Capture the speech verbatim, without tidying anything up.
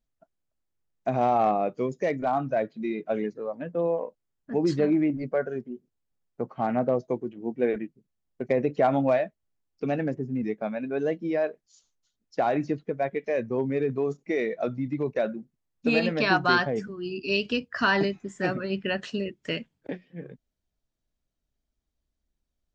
हाँ, तो उसका एग्जाम था एक्चुअली अगले सुबह में, तो वो भी अच्छा। जगी हुई नहीं पड़ रही थी। तो खाना था उसको, कुछ भूख लग रही थी, तो कहते क्या मंगवाया। तो मैंने मैसेज नहीं देखा, मैंने बोला कि यार चार ही चिप्स के पैकेट है, दो मेरे दोस्त के, अब दीदी को क्या दूं। तो ये मैंने क्या मैसेज देखा बात ही हुई, एक एक खा लेते सब, नहीं। एक रख लेते।